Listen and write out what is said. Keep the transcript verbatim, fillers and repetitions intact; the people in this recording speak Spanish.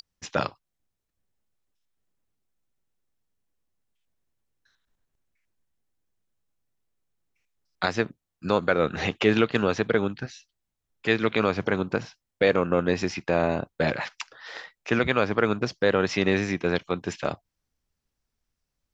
Estado. Hace, no, perdón, ¿qué es lo que no hace preguntas? ¿Qué es lo que no hace preguntas, pero no necesita, ver, ¿qué es lo que no hace preguntas, pero sí necesita ser contestado?